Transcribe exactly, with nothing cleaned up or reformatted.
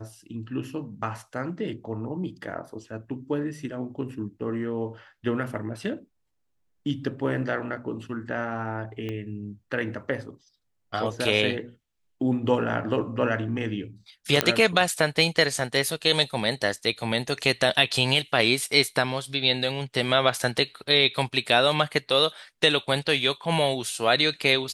incluso bastante económicas. O sea, tú puedes ir a un consultorio de una farmacia y te pueden dar una consulta en treinta pesos. Ah, O ok. sea, hace un dólar, do- dólar y medio, Fíjate que ¿verdad? es bastante interesante eso que me comentas. Te comento que ta- aquí en el país estamos viviendo en un tema bastante eh, complicado, más que todo, te lo cuento yo como usuario que he